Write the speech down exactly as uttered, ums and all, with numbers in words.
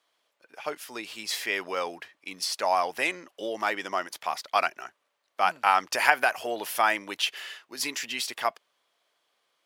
hopefully he's farewelled in style then, or maybe the moment's passed. I don't know. But mm. um, to have that Hall of Fame, which was introduced a couple